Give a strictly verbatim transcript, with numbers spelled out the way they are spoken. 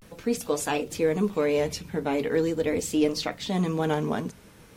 preschool sites here in Emporia to provide early literacy instruction and one-on-one.